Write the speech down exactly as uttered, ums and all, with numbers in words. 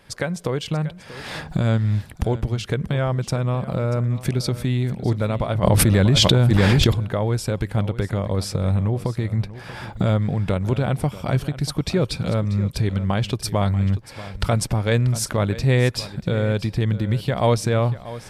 Aus ganz Deutschland. Ähm, Brotbericht kennt man ja mit seiner ähm, Philosophie und dann aber einfach auch Filialiste. Jochen Gaue, sehr bekannter Bäcker aus äh, Hannover Gegend. Ähm, und dann wurde einfach eifrig diskutiert. Ähm, Themen Meisterzwang, Transparenz, Qualität, äh, die Themen, die mich ja auch sehr